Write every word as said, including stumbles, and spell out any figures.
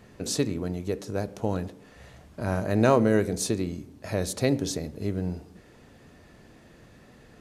City, when you get to that point, uh, and no American city has ten percent, even